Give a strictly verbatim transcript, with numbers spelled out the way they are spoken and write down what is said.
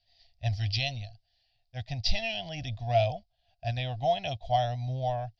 and Virginia. They're continuing to grow, and they are going to acquire more